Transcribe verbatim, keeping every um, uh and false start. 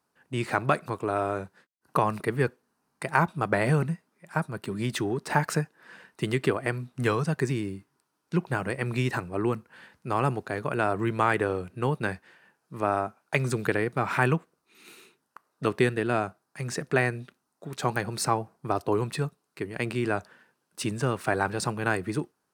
đi khám bệnh, hoặc là còn cái việc cái app mà bé hơn ấy, cái app mà kiểu ghi chú task ấy, thì như kiểu em nhớ ra cái gì lúc nào đấy em ghi thẳng vào luôn. Nó là một cái gọi là reminder note này, và anh dùng cái đấy vào hai lúc. Đầu tiên đấy là anh sẽ plan cho ngày hôm sau vào tối hôm trước, kiểu như anh ghi là chín giờ phải làm cho xong cái này, ví dụ